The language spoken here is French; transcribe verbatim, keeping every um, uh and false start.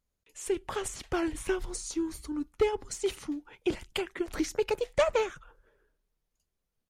Ses principales inventions sont le thermosiphon et la calculatrice mécanique ternaire.